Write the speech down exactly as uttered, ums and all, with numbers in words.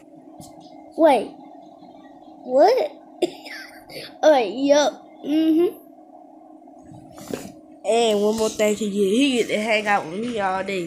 Wait. What? Alright, yup. Mm-hmm. And one more thing to get, he get to hang out with me all day.